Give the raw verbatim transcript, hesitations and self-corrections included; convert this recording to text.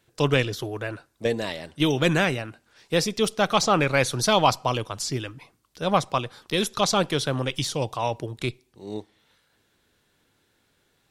todellisuuden. Venäjän. Juu, Venäjän. Ja sitten just tämä Kasanin reissu, niin se avasi paljon kanssa silmiin. Se avasi paljon. Tietysti Kasankin on semmoinen iso kaupunki. Mm.